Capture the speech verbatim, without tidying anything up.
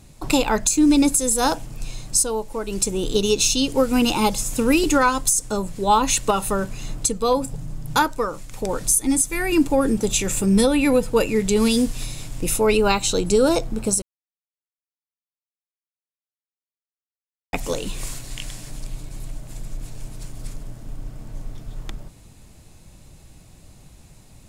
Okay, our two minutes is up. So according to the idiot sheet, we're going to add three drops of wash buffer to both upper ports. And it's very important that you're familiar with what you're doing before you actually do it, because correctly.